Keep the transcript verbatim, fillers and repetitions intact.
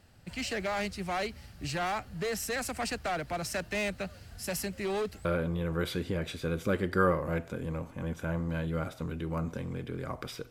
que chegar, a gente vai já descer essa faixa etária para setenta, sessenta e oito. Uh, in university, he actually said it's like a girl, right? That, you know, anytime uh, you ask them to do one thing, they do the opposite.